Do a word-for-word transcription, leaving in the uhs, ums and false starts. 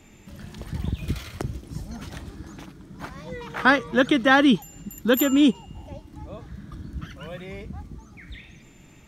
Hi, look at Daddy. Look at me.